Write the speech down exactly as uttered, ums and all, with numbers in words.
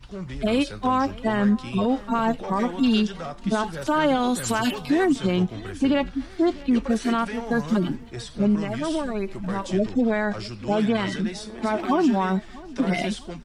A-R-M-O-I-R-E dot style slash parenting to get up to fifty percent off your first month. And never worry about what to wear again. Try on more today.